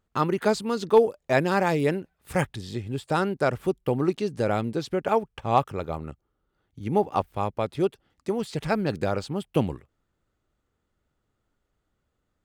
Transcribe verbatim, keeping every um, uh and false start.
امریکہس منٛز گوٚو N R آیین پھرٛٹھ زِ ہندوستان طرفہٕ توٚملہٕ کِس درآمدس پٮ۪ٹھ آو ٹھاکھ لگاونہٕ، یِمو افواہو پتہٕ ہیوٚت تِمو سٮ۪ٹھاہ مقدارس منٛز توٚمُل۔